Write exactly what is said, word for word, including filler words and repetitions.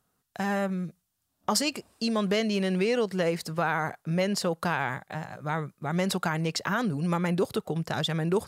Um, als ik iemand ben die in een wereld leeft waar mensen elkaar, uh, waar, waar mensen elkaar niks aandoen, maar mijn dochter komt thuis en mijn dochter